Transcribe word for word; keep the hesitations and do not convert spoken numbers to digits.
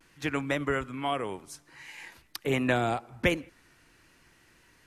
original member of the Models in uh, Bent.